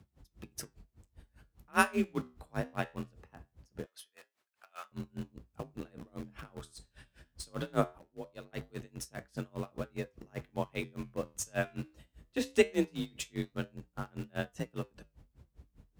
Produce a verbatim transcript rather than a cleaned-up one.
speak to. I would quite like one as a pet, to be honest with you. Um, I wouldn't let him roam the house. So I don't know what you like with insects and all that, whether you like them or hate them, but um, just dig into YouTube and, and uh, take a look at the